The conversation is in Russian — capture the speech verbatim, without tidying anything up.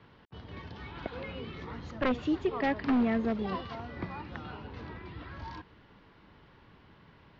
Спросите, как меня зовут.